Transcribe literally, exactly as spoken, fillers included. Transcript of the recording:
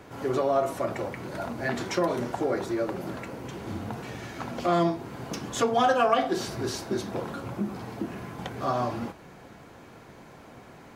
There was a lot of fun talking to them, and to Charlie McCoy is the other one I talked to. Um, so why did I write this, this, this book? Um,